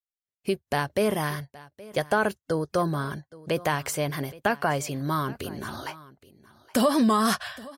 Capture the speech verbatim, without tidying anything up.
hyppää perään ja tarttuu Tomaan vetääkseen hänet takaisin maan pinnalle. Toma!